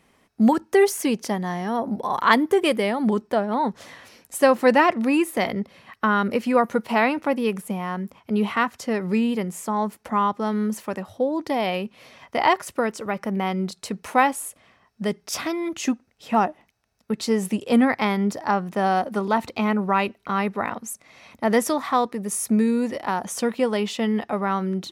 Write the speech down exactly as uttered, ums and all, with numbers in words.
못 뜰 수 있잖아요. 뭐 안 뜨게 돼요. 못 떠요. So for that reason, um, if you are preparing for the exam and you have to read and solve problems for the whole day, the experts recommend to press the 찬죽혈, which is the inner end of the, the left and right eyebrows. Now, this will help the smooth uh, circulation around